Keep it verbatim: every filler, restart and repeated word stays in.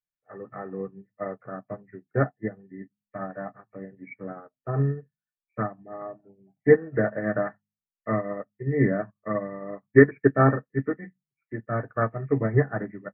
Alun-alun, eee, keraton juga yang di utara atau yang di selatan, sama mungkin daerah, eee, ini ya, eee, ya di sekitar itu nih, sekitar keraton tuh banyak ada juga.